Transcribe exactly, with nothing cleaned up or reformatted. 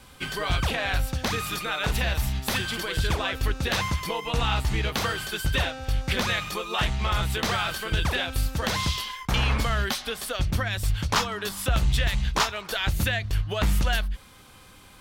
Broadcast, this is not a test. Situation life or death. Mobilize, be the first to step. Connect with like minds and rise from the depths. Fresh. Emerge to suppress. Blur the subject. Let them dissect what's left.